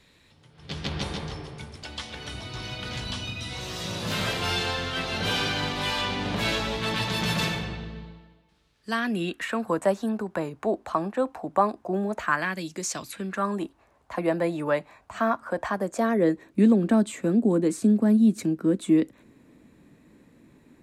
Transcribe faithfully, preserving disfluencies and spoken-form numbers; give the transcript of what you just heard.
拉尼生活在印度北部旁遮普邦古姆塔拉的一个小村庄里。他原本以为他和他的家人与笼罩全国的新冠疫情隔绝，